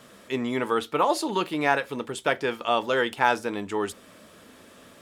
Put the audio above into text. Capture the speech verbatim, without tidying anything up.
in the universe, but also looking at it from the perspective of Larry Kasdan and George.